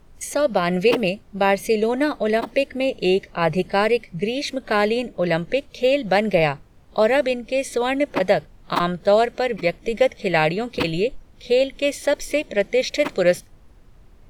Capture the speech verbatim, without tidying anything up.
सौ बानवे में बार्सिलोना ओलंपिक में एक आधिकारिक ग्रीष्मकालीन ओलंपिक खेल बन गया और अब इनके स्वर्ण पदक आमतौर पर व्यक्तिगत खिलाड़ियों के लिए खेल के सबसे प्रतिष्ठित पुरस्कार